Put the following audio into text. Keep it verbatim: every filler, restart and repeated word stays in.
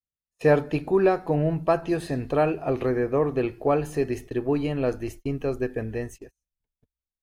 Se articula con un patio central alrededor del cual se distribuyen las distintas dependencias.